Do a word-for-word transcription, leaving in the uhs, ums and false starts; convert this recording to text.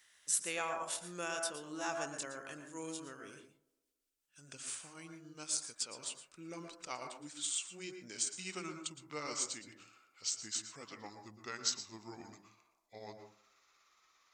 as they are of myrtle, lavender, and rosemary. And the fine muscatels plumped out with sweetness even unto bursting, as they spread along the banks of the Rhone, or